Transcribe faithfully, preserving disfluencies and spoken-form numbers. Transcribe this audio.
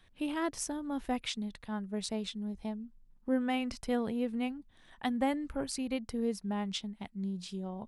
He had some affectionate conversation with him, remained till evening, and then proceeded to his mansion at Nijio.